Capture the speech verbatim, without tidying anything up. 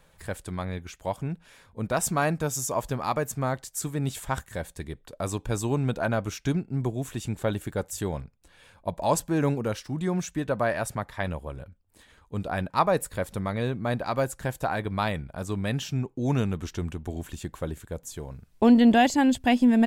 Fachkräftemangel gesprochen. Und das meint, dass es auf dem Arbeitsmarkt zu wenig Fachkräfte gibt, also Personen mit einer bestimmten beruflichen Qualifikation. Ob Ausbildung oder Studium spielt dabei erstmal keine Rolle. Und ein Arbeitskräftemangel meint Arbeitskräfte allgemein, also Menschen ohne eine bestimmte berufliche Qualifikation. Und in Deutschland sprechen wir